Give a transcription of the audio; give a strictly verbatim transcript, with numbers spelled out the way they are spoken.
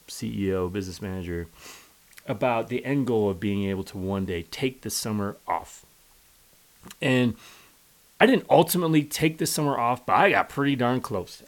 C E O, business manager, about the end goal of being able to one day take the summer off. And I didn't ultimately take the summer off, but I got pretty darn close.